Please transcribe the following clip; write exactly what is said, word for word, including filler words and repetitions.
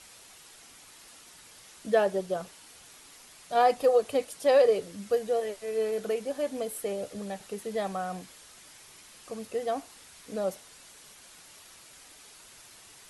Ya, ya, ya. Ay, qué, bu- qué chévere. Pues yo de Radiohead me sé una que se llama, ¿cómo es que se llama? No,